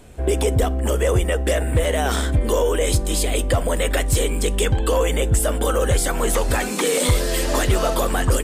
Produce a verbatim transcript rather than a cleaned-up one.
Pick it up, no veo inagbembera. Go lestisha ikamoneka change. Keep going, example olesha mwezo kanje. Kwa diwa kwa maloni